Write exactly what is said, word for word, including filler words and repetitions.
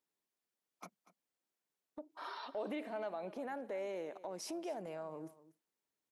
어딜 가나 많긴 한데, 어, 신기하네요.